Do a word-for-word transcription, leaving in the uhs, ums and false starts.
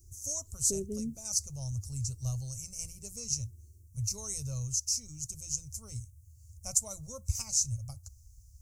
four percent play basketball on the collegiate level in any division. Majority of those choose Division three. That's why we're passionate about